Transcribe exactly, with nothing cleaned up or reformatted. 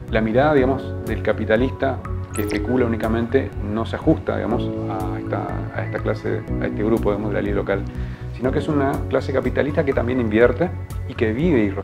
La mirada, digamos, del capitalista que especula únicamente no se ajusta, digamos, a esta, a esta clase, a este grupo, digamos, de la elite local, sino que es una clase capitalista que también invierte y que vive y